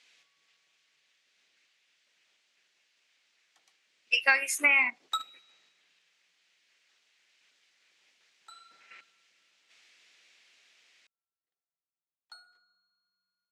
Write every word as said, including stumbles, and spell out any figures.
देखा किसने?